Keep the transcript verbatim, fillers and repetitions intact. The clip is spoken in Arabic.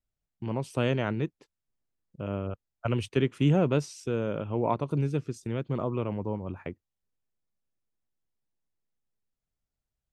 منصة يعني على النت. آه، انا مشترك فيها، بس آه، هو اعتقد نزل في السينمات من قبل رمضان ولا حاجة.